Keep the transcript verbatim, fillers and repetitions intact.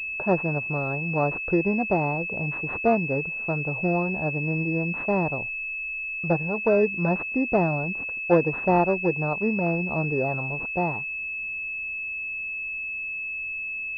cousin of mine was put in a bag and suspended from the horn of an Indian saddle. But her weight must be balanced, or the saddle would not remain on the animal's back.